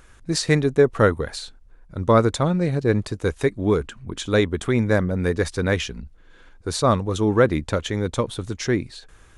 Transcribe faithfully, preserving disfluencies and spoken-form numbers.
This hindered their progress, and by the time they had entered the thick wood which lay between them and their destination, the sun was already touching the tops of the trees.